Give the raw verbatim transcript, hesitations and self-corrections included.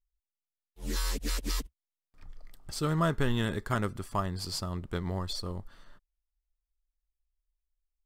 So in my opinion, it kind of defines the sound a bit more. So